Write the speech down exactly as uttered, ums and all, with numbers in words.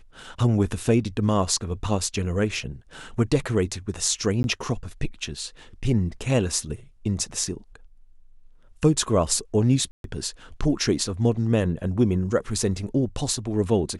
hung with the faded damask of a past generation, were decorated with a strange crop of pictures pinned carelessly into the silk. Photographs or newspapers, portraits of modern men and women representing all possible revolts